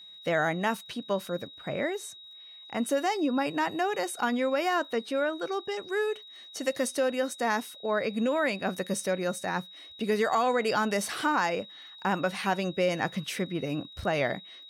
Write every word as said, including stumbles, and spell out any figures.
there are enough people for the prayers. And so then you might not notice on your way out that you're a little bit rude to the custodial staff or ignoring of the custodial staff because you're already on this high um, of having been a contributing player